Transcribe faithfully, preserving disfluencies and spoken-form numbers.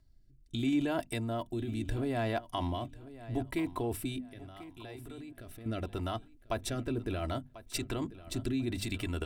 ലീല എന്ന ഒരു വിധവയായ അമ്മ ബുക്കെ കോഫി എന്ന ലൈബ്രറി കഫേ നടത്തുന്ന പശ്ചാത്തലത്തിലാണ് ചിത്രം ചിത്രീകരിച്ചിരിക്കുന്നത്.